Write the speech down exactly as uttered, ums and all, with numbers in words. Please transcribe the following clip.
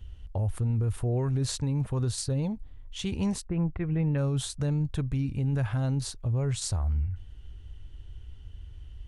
Often before listening for the same, she instinctively knows them to be in the hands of her son.